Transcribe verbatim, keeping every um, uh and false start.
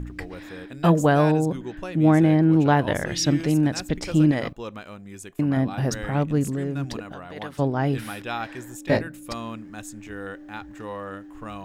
a well-worn-in leather, something that's patinaed, and that has probably lived a bit of a life. In my dock is the standard phone, messenger, app drawer, Chrome.